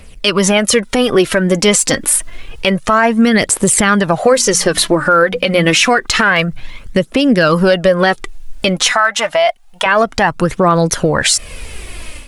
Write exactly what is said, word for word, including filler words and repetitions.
It was answered faintly from the distance. In five minutes, the sound of a horse's hoofs were heard, and in a short time, the Fingo who had been left in charge of it galloped up with Ronald's horse.